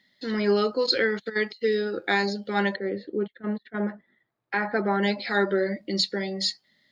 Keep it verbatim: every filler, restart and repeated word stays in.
Only locals are referred to as "Bonnickers", which comes from Accabonock Harbour in Springs.